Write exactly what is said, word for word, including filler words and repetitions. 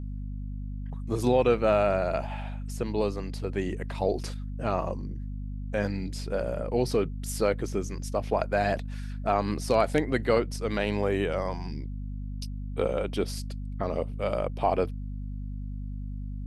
there's a lot of uh, symbolism to the occult, um, and uh, also circuses and stuff like that. Um, so I think the goats are mainly um, uh, just kind of uh, part of